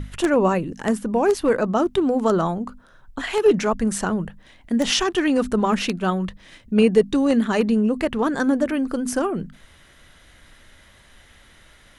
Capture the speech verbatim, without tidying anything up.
After a while, as the boys were about to move along, a heavy dropping sound and the shuddering of the marshy ground made the two in hiding look at one another in concern.